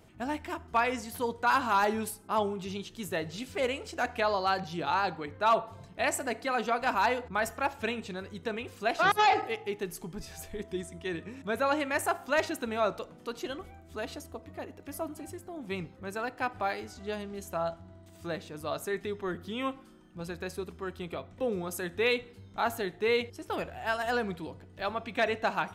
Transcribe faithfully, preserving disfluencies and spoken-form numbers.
Ela é capaz de soltar raios aonde a gente quiser. Diferente daquela lá de água e tal, essa daqui ela joga raio mais pra frente, né? E também flechas. E, eita, desculpa, eu acertei sem querer. Mas ela arremessa flechas também, ó. Eu tô, tô tirando flechas com a picareta. Pessoal, não sei se vocês estão vendo, mas ela é capaz de arremessar flechas, ó. Acertei o porquinho. Vou acertar esse outro porquinho aqui, ó. Pum, acertei. Acertei. Vocês estão vendo? Ela, ela é muito louca. É uma picareta hack.